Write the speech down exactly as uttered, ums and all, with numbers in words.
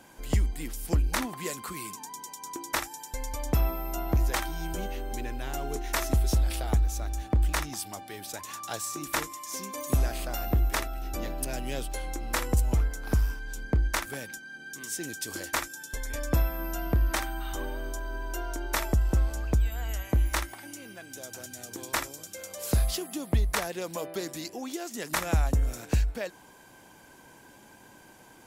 beautiful Nubian queen. Izakimi mina nawe sife silahlane son, please my baby son, asife silahlane baby. Ngiyakuncane uyazwa vele, sing it to her. She do be dad, my baby. Oh yes, ngiyakuncane phela.